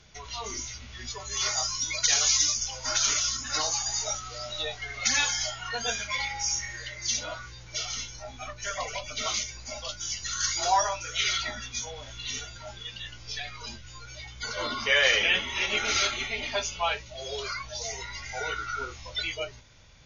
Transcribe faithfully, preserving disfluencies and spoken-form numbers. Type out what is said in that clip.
Okay. And, and you can you can customize all of it. All of it for anybody.